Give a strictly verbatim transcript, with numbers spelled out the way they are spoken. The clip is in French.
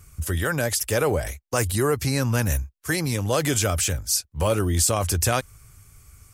for your next getaway, like European linen, premium luggage options, buttery soft Italian